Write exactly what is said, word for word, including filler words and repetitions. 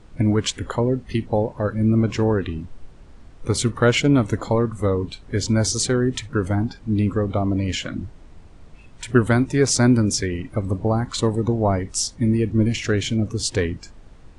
in which the colored people are in the majority. The suppression of the colored vote is necessary to prevent Negro domination. To prevent the ascendancy of the blacks over the whites in the administration of the state,